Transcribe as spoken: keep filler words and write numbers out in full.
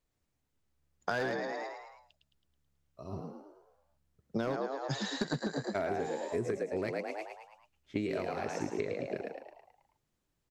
I. Oh. No. Nope. uh, is it, is it Glick? G L I C K.